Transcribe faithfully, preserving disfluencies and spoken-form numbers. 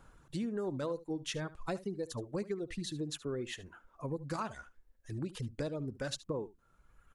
Do you know, Melek, old chap, I think that's a regular piece of inspiration. A regatta, and we can bet on the best boat.